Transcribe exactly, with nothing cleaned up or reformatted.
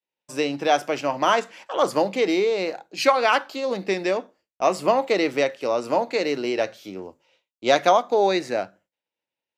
entre aspas, normais, elas vão querer jogar aquilo, entendeu? Elas vão querer ver aquilo, elas vão querer ler aquilo. E é aquela coisa,